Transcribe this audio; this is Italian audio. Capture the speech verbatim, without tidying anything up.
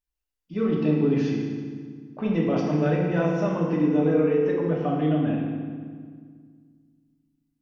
Io ritengo di sì. Quindi basta andare in piazza ma utilizzare la rete come fanno in America.